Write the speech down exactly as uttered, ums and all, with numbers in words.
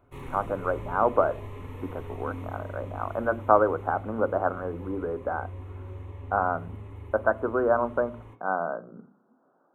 content right now, but because we're working on it right now. And that's probably what's happening, but they haven't really relayed that um, effectively, I don't think. Um,